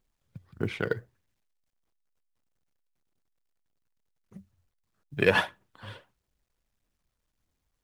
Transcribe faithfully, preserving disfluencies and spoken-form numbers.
for sure. Yeah.